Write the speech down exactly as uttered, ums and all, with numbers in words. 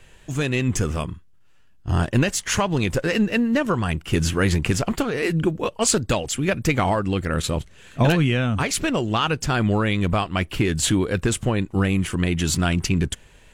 woven into them. Uh, and that's troubling. And, and never mind kids raising kids. I'm talking us adults. We got to take a hard look at ourselves. And oh, I, yeah. I spend a lot of time worrying about my kids who at this point range from ages nineteen to twenty.